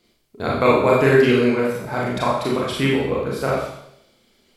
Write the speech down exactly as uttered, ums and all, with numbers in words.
about what they're dealing with, having talked to a bunch of people about this stuff.